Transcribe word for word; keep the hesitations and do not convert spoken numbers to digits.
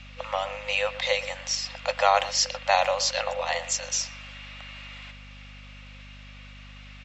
Among neo-pagans, a goddess of battles and alliances.